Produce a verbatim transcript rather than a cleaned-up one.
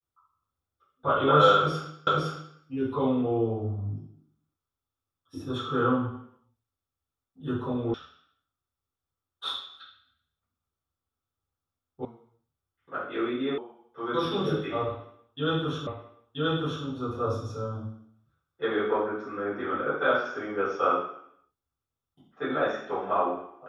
Pá, eu acho que se ia com o se eu escolher um, ia com o Pá, eu iria para ver eu tudo acho que negativo. desatrás. Eu é que eu escolho eu é que eu escolho desatrás, sinceramente. Eu ia para ver tudo negativo. Até acho que seria engraçado. Tipo, não é assim tão mau.